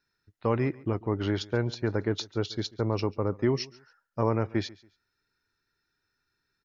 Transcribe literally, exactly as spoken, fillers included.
contradictori la coexistència d'aquests tres sistemes operatius a benefici